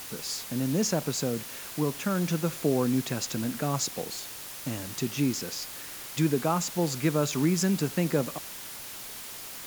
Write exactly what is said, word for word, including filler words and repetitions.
And in this episode, we'll turn to the four New Testament Gospels and to Jesus. Do the Gospels give us reason to think of